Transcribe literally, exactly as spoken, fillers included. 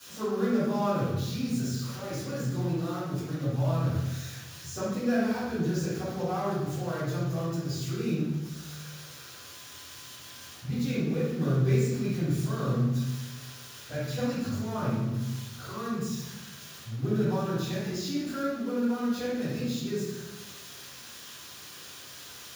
from Ring of Honor. Jesus Christ, what is going on with Ring of Honor? Something that happened just a couple of hours before I jumped onto the stream. B J Whitmer basically confirmed that Kelly Klein, current Women of Honor champion, is she a current Women of Honor champion? I think she is.